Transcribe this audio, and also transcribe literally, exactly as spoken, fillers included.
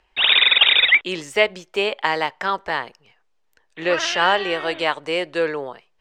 Ils habitaient à la campagne. Le chat les regardait de loin.